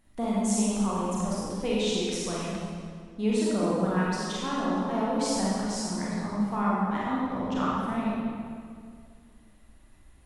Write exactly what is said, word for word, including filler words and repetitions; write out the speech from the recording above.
Then, seeing Pauline's puzzled face, she explained, "Years ago, when I was a child, I always spent my summers on the farm with my uncle, John Frame."